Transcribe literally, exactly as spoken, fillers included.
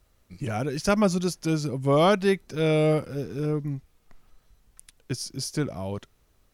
Ja, ich sag mal so, das, das Verdict äh, äh, ist, ist still out.